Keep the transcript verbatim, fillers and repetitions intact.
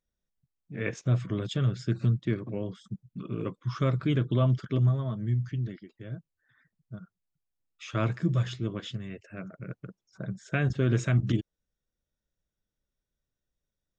Estağfurullah canım, sıkıntı yok, olsun. Ee, Bu şarkıyla kulağımı tırmalaman mümkün değil ya. Ha, şarkı başlı başına yeter. Sen, sen söylesen bil.